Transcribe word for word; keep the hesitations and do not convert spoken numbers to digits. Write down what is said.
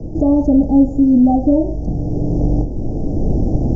Start on A C level.